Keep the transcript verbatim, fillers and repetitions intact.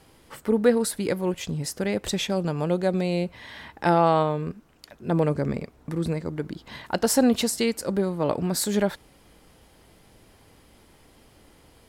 v průběhu své evoluční historie přešel na monogamii, um, na monogamii v různých obdobích. A ta se nejčastěji objevovala u masožravců,